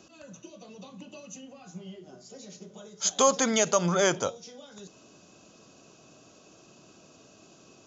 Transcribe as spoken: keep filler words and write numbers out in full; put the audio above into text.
Кто там? Ну там кто-то очень важный едет. А, слышишь, ты полицай. Что ты мне там это?